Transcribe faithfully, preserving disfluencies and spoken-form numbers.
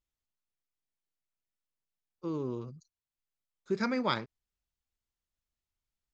เออคือถ้าไม่ไหว